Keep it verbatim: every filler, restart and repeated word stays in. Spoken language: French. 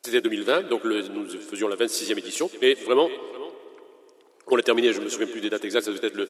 C'était deux mille vingt, donc le, nous faisions la vingt-sixième édition, mais vraiment, on l'a terminé, je ne me souviens plus des dates exactes, ça devait être le